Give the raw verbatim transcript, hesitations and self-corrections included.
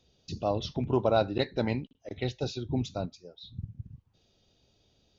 municipals comprovarà directament aquestes circumstàncies.